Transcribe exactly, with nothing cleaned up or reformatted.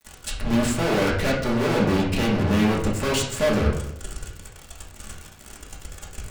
Number four, Captain Willoughby came to me with the first feather.